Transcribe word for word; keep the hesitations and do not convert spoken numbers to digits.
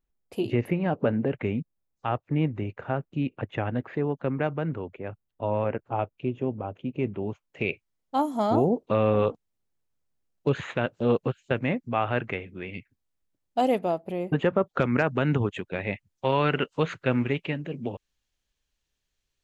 ठीक जैसे है। ही आप अंदर गई, आपने देखा कि अचानक से वो कमरा बंद हो गया, और आपके जो बाकी के दोस्त थे हाँ वो हाँ। आ, उस स, अ, उस समय बाहर गए हुए हैं। अरे बाप रे। तो जब अब कमरा बंद हो चुका है और उस कमरे के अंदर बहुत